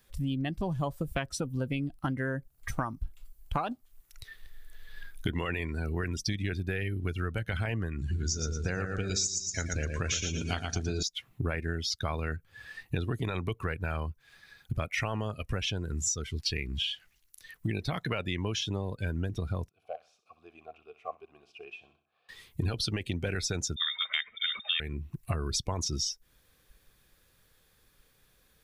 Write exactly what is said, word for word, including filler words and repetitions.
to the mental health effects of living under Trump. Todd? Good morning. Uh, we're in the studio today with Rebecca Hyman, who is a therapist, anti-oppression activist, writer, scholar, and is working on a book right now about trauma, oppression, and social change. We're going to talk about the emotional and mental health effects of living under the Trump administration in hopes of making better sense of our responses.